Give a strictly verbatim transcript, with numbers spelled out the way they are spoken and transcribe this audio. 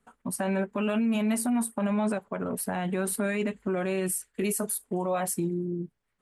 O sea, en el color ni en eso nos ponemos de acuerdo. O sea, yo soy de colores gris oscuro, así